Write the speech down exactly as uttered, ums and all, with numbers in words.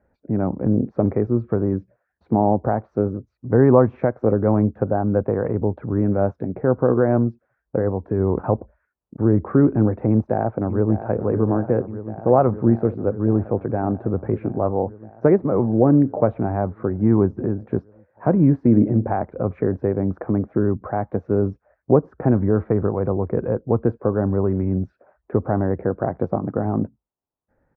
You know, in some cases for these small practices, it's very large checks that are going to them that they are able to reinvest in care programs. They're able to help recruit and retain staff in a really tight labor market. It's a lot of resources that really filter down to the patient level. So I guess my one question I have for you is, is just, how do you see the impact of shared savings coming through practices? What's kind of your favorite way to look at it, what this program really means to a primary care practice on the ground?